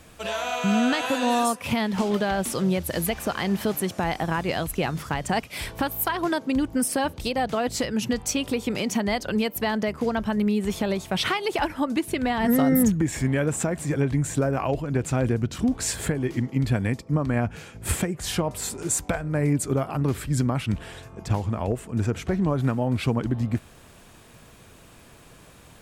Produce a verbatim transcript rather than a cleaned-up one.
Macklemore Can't Hold Us um jetzt sechs Uhr einundvierzig bei Radio R S G am Freitag. Fast zweihundert Minuten surft jeder Deutsche im Schnitt täglich im Internet und jetzt während der Corona-Pandemie sicherlich wahrscheinlich auch noch ein bisschen mehr als sonst. Ein bisschen, ja. Das zeigt sich allerdings leider auch in der Zahl der Betrugsfälle im Internet. Immer mehr Fake-Shops, Spam-Mails oder andere fiese Maschen tauchen auf und deshalb sprechen wir heute in der Morgenshow mal über die